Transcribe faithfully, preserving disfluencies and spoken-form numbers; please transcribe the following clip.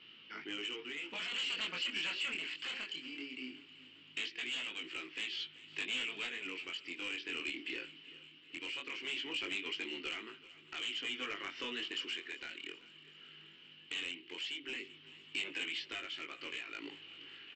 Mais aujourd'hui... Aujourd'hui, c'est imposible, j'assure, il est très fatigué, il est... Il est... Este diálogo en francés tenía lugar en los bastidores del Olimpia. Y vosotros mismos, amigos de Mundorama, habéis oído las razones de su secretario. Era imposible entrevistar a Salvatore Adamo.